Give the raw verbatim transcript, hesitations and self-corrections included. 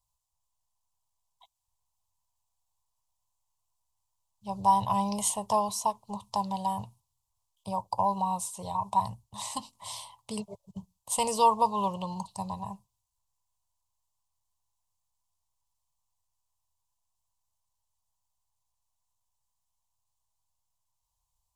Ya ben aynı lisede olsak muhtemelen yok olmazdı ya ben. Bilmiyorum. Seni zorba bulurdum muhtemelen.